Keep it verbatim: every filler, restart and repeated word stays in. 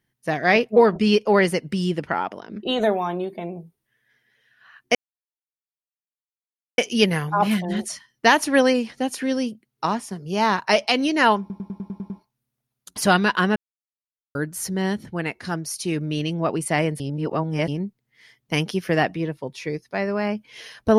Is that right? Yeah. Or be, or is it be the problem? Either one, you can. It, it, you know, option. man, that's that's really that's really awesome. Yeah, I, and you know, so I'm a, I'm a wordsmith when it comes to meaning what we say and seeing you own it. Thank you for that beautiful truth, by the way. But